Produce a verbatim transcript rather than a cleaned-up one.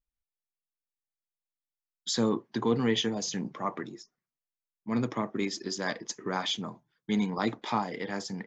So the golden ratio has certain properties. One of the properties is that it's irrational, meaning like pi, it has an